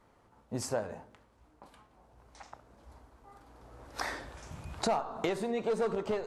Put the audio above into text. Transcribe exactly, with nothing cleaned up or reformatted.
있어야 돼. 자, 예수님께서 그렇게